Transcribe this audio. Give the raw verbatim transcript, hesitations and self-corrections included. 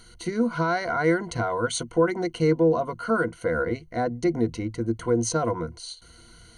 Two high iron towers supporting the cable of a current ferry add dignity to the twin settlements.